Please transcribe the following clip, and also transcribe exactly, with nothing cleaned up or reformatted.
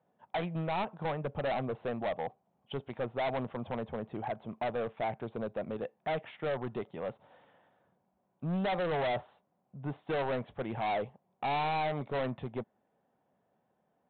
I'm not going to put it on the same level, just because that one from twenty twenty-two had some other factors in it that made it extra ridiculous. Nevertheless, this still ranks pretty high. I'm going to give